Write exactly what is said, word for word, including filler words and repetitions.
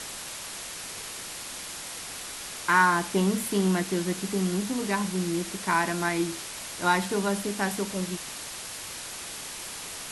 Ah, tem sim, Matheus. Aqui tem muito lugar bonito, cara, mas eu acho que eu vou aceitar seu convite.